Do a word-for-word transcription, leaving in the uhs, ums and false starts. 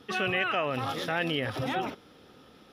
इसो ने एकावन सानिया